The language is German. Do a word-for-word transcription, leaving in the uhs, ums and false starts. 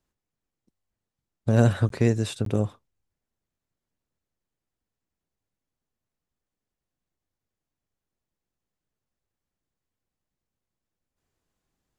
Ja, okay, das stimmt auch.